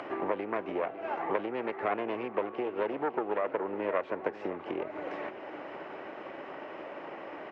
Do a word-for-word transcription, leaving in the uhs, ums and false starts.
वलीमा दिया। वलीमे में खाने नहीं बल्कि गरीबों को बुलाकर उनमें राशन तकसीम किए।